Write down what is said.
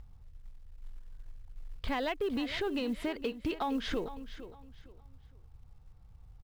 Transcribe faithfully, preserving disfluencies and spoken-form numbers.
খেলাটি বিশ্ব গেমসের একটি অংশ।